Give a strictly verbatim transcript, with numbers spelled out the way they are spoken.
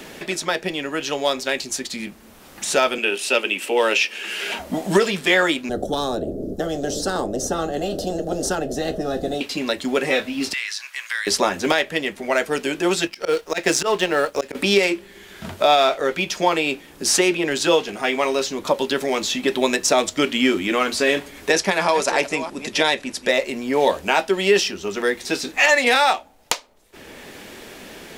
Beats, in my opinion, original ones, nineteen sixty-seven to seventy-four-ish, really varied in their quality. I mean, their sound. They sound, an eighteen wouldn't sound exactly like an eighteen like you would have these days in, in various lines. In my opinion, from what I've heard, there, there was a, uh, like a Zildjian or like a B eight uh, or a B twenty, a Sabian or Zildjian, how you want to listen to a couple different ones so you get the one that sounds good to you. You know what I'm saying? That's kind of how it was, I think, with the Giant Beats bat in your. Not the reissues. Those are very consistent. Anyhow!